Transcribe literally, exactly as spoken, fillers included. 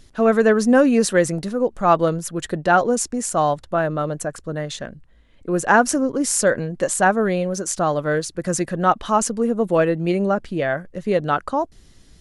However, there was no use raising difficult problems which could doubtless be solved by a moment's explanation. It was absolutely certain that Savareen was at Stolliver's because he could not possibly have avoided meeting Lapierre if he had not called.